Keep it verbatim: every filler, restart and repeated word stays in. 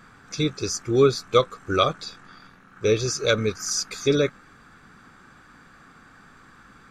Mitglied des Duos Doc Blood, welches er mit Skrillex